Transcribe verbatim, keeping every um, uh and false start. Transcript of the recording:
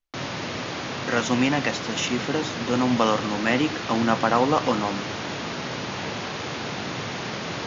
Resumint aquestes xifres dóna un valor numèric a una paraula o nom.